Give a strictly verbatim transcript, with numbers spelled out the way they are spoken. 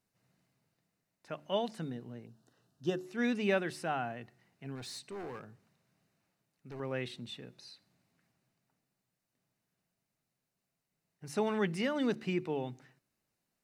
to ultimately get through the other side and restore the relationships. And so when we're dealing with people